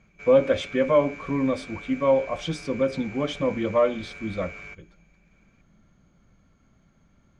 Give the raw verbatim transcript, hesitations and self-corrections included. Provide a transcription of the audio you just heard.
Poeta śpiewał, król nasłuchiwał, a wszyscy obecni głośno objawali swój zachwyt.